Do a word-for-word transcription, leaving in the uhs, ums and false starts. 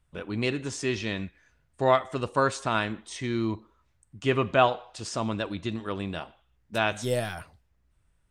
bit. We made a decision for for the first time to give a belt to someone that we didn't really know. That's yeah.